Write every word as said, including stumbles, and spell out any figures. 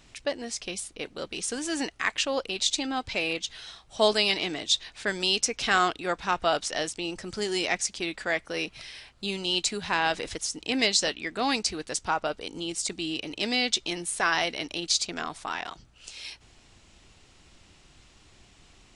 but in this case it will be. So this is an actual H T M L page holding an image. For me to count your pop-ups as being completely executed correctly, you need to have, if it's an image that you're going to with this pop-up, it needs to be an image inside an H T M L file.